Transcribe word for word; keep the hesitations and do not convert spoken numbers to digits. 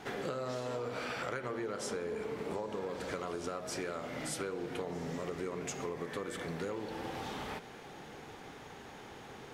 E, renovira se vodovod, kanalizacija, sve u tom radioničko-laboratorijskom delu.